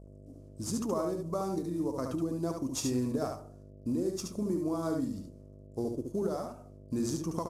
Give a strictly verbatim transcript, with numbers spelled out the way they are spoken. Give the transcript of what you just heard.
zitwala ebbanga eriri wakati w'ennaku kyenda n'ekikumi mu abiri okukula ne zituuka